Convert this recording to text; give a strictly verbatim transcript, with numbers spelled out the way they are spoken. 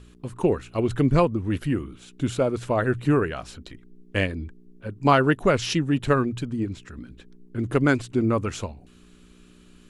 Of course, I was compelled to refuse to satisfy her curiosity, and at my request she returned to the instrument and commenced another song.